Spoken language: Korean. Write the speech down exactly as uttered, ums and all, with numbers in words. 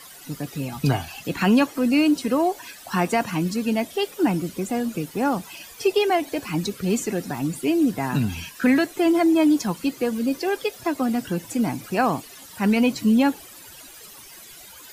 돼요. 네. 이 박력분은 주로 과자 반죽이나 케이크 만들 때 사용되고요. 튀김할 때 반죽 베이스로도 많이 쓰입니다. 음. 글루텐 함량이 적기 때문에 쫄깃하거나 그렇진 않고요. 반면에 중력